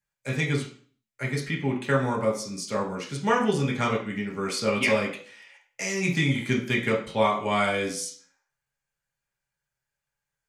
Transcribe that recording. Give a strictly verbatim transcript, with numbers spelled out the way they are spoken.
I think is, I guess people would care more about this than Star Wars because Marvel's in the comic book universe, so it's yeah. like anything you can think of plot wise.